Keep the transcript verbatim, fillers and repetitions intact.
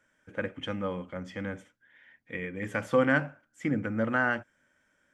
estar escuchando canciones eh, de esa zona sin entender nada.